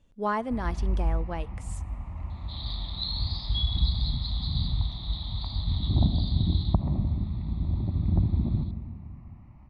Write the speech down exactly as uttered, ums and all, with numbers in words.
Why the Nightingale Wakes.